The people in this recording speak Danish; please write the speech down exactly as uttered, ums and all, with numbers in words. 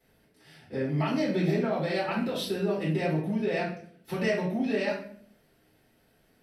Mange vil hellere være andre steder, end der, hvor Gud er. For der, hvor Gud er,